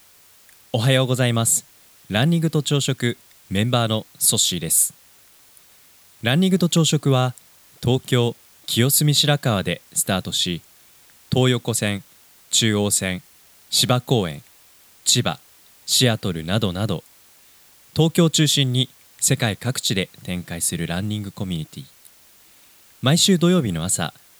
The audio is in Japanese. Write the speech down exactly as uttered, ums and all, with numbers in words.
おはようございます。ランニングと朝食メンバーのソッシーです。ランニングと朝食は東京清澄白河でスタートし、東横線、中央線、芝公園、千葉、シアトルなどなど東京を中心に世界各地で展開するランニングコミュニティ。毎週土曜日の朝